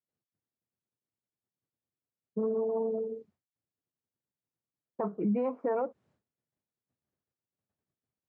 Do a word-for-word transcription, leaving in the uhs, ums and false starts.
إمم. طب ادّيني اختيارات.